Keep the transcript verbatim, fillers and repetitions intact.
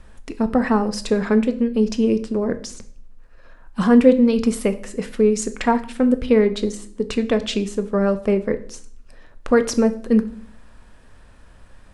the upper house to one hundred eighty-eight lords. one hundred eighty-six if we subtract from the peerages the two duchies of royal favourites, Portsmouth and